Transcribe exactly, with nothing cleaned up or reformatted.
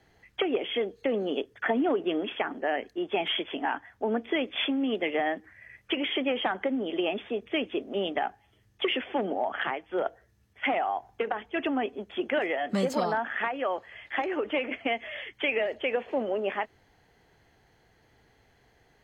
这也是对你很有影响的一件事情啊。我们最亲密的人，这个世界上跟你联系最紧密的就是父母、孩子、配偶，对吧？就这么几个人。结果呢，还有还有这个这个这个父母，你还